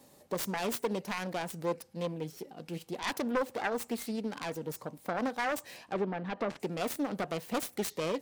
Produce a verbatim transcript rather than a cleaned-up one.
Das meiste Methangas wird nämlich durch die Atemluft ausgeschieden, also das kommt vorne raus. Also man hat das gemessen und dabei festgestellt,